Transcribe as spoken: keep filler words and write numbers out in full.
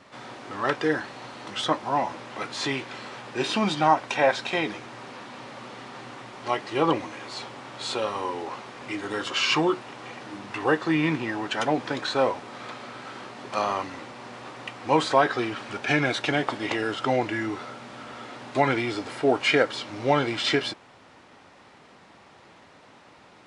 But right there, there's something wrong. But see, this one's not cascading like the other one is. So either there's a short directly in here, which I don't think so. Um, most likely the pin that's connected to here is going to one of these of the four chips. One of these chips